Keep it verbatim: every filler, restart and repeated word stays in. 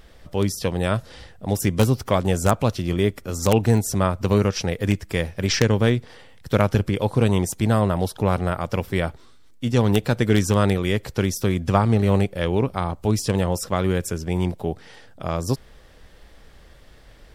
Poisťovňa musí bezodkladne zaplatiť liek Zolgensma dvojročnej Editke Rischerovej, ktorá trpí ochorením spinálna muskulárna atrofia. Ide o nekategorizovaný liek, ktorý stojí dva milióny eur a poisťovňa ho schváľuje cez výnimku.